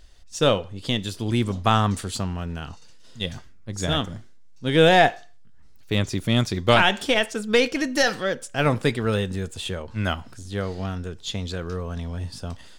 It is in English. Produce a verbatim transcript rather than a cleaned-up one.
So you can't just leave a bomb for someone now. Yeah, exactly. So, look at that. Fancy, fancy. But podcast is making a difference. I don't think it really had to do with the show. No. Because Joe wanted to change that rule anyway. So